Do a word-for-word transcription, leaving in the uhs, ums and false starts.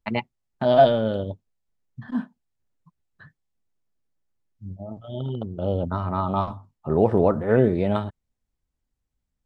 อันเนี้ยเออเออเออเนาะเนาะเนาะหลวหลวเด้ออย่างเงี้ยเนาะ